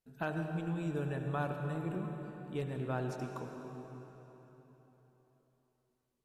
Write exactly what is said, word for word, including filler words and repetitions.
Ha disminuido en el Mar Negro y en el Báltico.